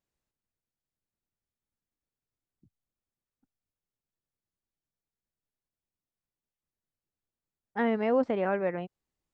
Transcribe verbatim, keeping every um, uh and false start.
A mí me gustaría volver hoy.